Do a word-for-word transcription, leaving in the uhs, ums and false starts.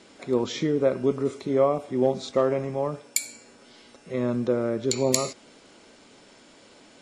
You'll shear that woodruff key off. You won't start anymore, and uh, it just will not.